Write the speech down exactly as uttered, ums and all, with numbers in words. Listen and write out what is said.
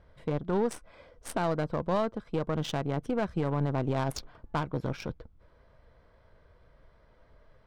فردوس، سعادت آباد، خیابان شریعتی و خیابان ولیعصر برگزار شد.